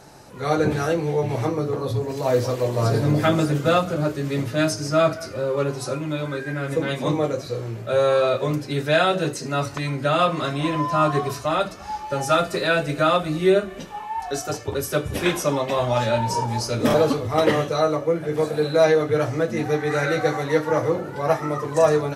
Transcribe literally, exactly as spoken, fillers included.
قال النعيم هو محمد رسول الله صلى الله عليه وسلم. Muhammad al-Baqir hat in dem Vers gesagt, وَلَا تُسْأَلُونَ يَوْمَئِذٍ عَنِ النَّعِيمِ, und ihr werdet nach den Gaben an jedem Tage gefragt. Dann sagte er, die Gabe hier ist, das, ist der Prophet sallallahu alaihi wasallam. Allah subhanahu wa ta'ala, قُلْ بِفَضْلِ اللَّهِ وَبِرَحْمَتِهِ فَبِذَلِكَ فَلْيَفْرَحُوا وَرَحْمَةُ اللَّهِ